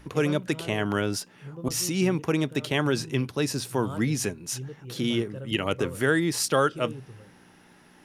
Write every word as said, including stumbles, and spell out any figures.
putting up the cameras. We see him putting up the cameras in places for reasons. He, you know, at the very start of